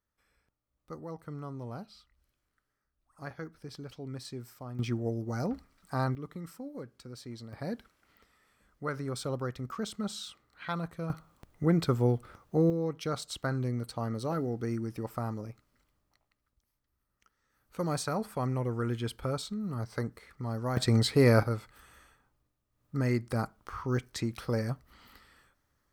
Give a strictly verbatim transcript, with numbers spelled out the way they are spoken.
But welcome nonetheless. I hope this little missive finds you all well, and looking forward to the season ahead. Whether you're celebrating Christmas, Hanukkah, Winterval, or just spending the time as I will be with your family. For myself, I'm not a religious person. I think my writings here have made that pretty clear.